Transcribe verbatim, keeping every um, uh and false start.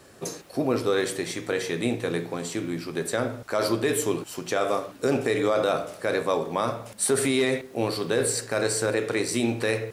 cum își dorește și președintele Consiliului Județean, ca județul Suceava, în perioada care va urma, să fie un județ care să reprezinte